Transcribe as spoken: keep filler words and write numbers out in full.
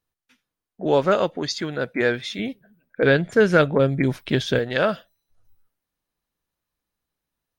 "Głowę opuścił na piersi, ręce zagłębił w kieszeniach."